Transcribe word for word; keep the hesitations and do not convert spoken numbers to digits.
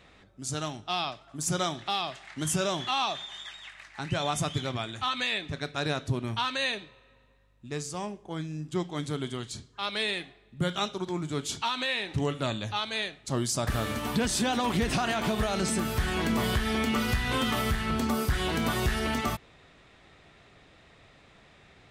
مسرون آه مسرون آه مسرون آه أنت أواسط تقبله آمين تكتاري أتونه آمين لزوم كونجو كونجو لجوج آمين بيت أنت رودو لجوج آمين تولد الله آمين توي ساكال جس يا لو كيت هاري أكبر على السن